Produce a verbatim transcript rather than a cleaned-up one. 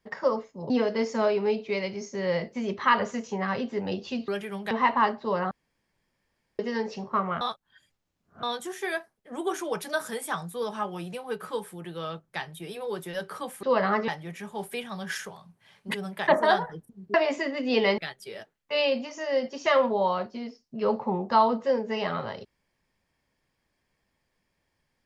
克服。你有的时候有没有觉得就是自己怕的事情，然后一直没去做，这种感觉，害怕做，然后有这种情况吗？嗯、呃呃，就是如果说我真的很想做的话，我一定会克服这个感觉，因为我觉得克服做，然后就感觉之后非常的爽，你就能感受到你的进步，特别是自己能感觉。对，就是就像我就是有恐高症这样的。